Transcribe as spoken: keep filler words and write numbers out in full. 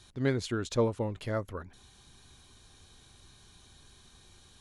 The minister has telephoned Catherine.